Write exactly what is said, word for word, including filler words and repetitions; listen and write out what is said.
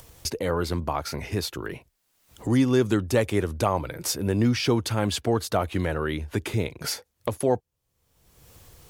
eras in boxing history. Relive their decade of dominance in the new Showtime sports documentary, The Kings, a four